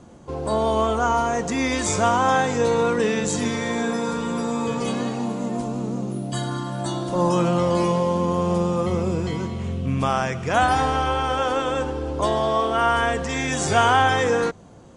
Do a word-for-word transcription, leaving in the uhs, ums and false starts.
All I desire is you, oh Lord, my God, all I desire